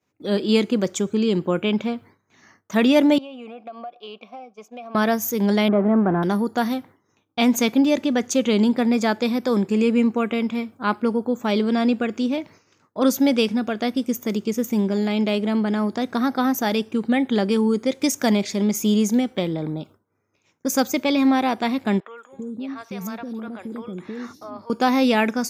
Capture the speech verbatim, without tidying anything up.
Year के बच्चों के लिए इम्पोर्टेंट है। थर्ड ईयर में ये यूनिट नंबर एट है जिसमें हमारा सिंगल लाइन डायग्राम बनाना होता है। एंड सेकंड ईयर के बच्चे ट्रेनिंग करने जाते हैं तो उनके लिए भी इम्पोर्टेंट है। आप लोगों को फाइल बनानी पड़ती है और उसमें देखना पड़ता है कि किस तरीके से सिंगल लाइन डायग्राम बना होता है, कहाँ कहाँ सारे इक्विपमेंट लगे हुए थे, किस कनेक्शन में, सीरीज़ में, पैरेलल में। तो सबसे पहले हमारा आता है कंट्रोल रूम। यहाँ से हमारा पूरा कंट्रोल होता है यार्ड का